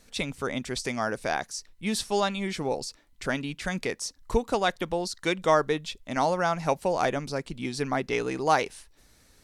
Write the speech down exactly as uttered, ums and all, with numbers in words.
searching for interesting artifacts, useful unusuals, trendy trinkets, cool collectibles, good garbage, and all-around helpful items I could use in my daily life.